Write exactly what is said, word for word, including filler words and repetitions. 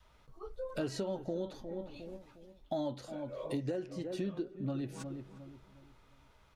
Elle se rencontre entre et d'altitude dans les